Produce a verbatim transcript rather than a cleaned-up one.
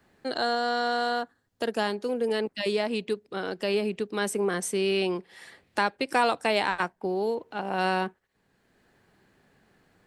eh, tergantung dengan gaya hidup eh, gaya hidup masing-masing. Tapi kalau kayak aku, eh,